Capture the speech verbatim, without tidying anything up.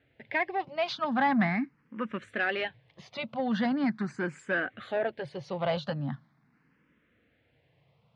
Как в днешно време в Австралия стои положението с хората с увреждания?